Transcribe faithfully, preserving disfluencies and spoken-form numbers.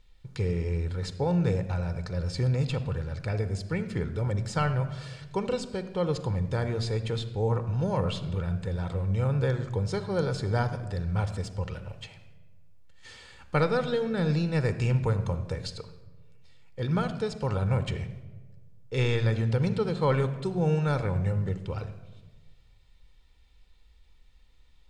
que responde a la declaración hecha por el alcalde de Springfield, Dominic Sarno, con respecto a los comentarios hechos por Morse durante la reunión del Consejo de la Ciudad del martes por la noche. Para darle una línea de tiempo en contexto, el martes por la noche, el Ayuntamiento de Holyoke tuvo una reunión virtual.